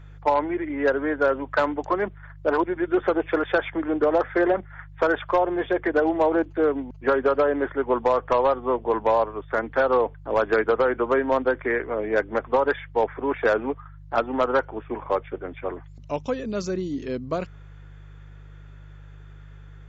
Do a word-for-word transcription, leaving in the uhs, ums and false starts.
تعمیر ایرویز از او کم بکنیم. در حدود دویست و چهل و شش میلیون دلار فعلا سرش کار میشه که در اون مورد جایدادهای مثل گلبهار تاورز و گلبهار سنتر و, و جایدادهای دبی مانده که یک مقدارش با فروش از او از اون مدرک وصول خواهد شد انشالله. آقای نظری، بر